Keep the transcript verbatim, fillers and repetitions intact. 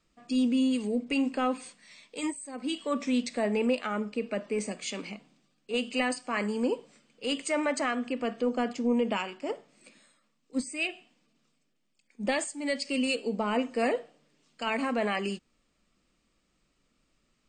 TB, whooping cough, इन सभी को treat करने में आम के पत्ते सक्षम है। एक गिलास पानी में एक चम्मच आम के पत्तों का चूर्ण डालकर उसे दस मिनट के लिए उबाल कर काढ़ा बना लीजिए।